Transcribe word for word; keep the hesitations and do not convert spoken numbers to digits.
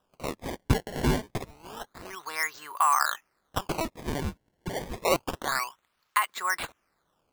knew where you are. At George.